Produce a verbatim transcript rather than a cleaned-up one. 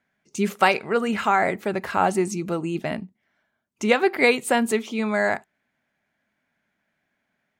Do you fight really hard for the causes you believe in? Do you have a great sense of humor?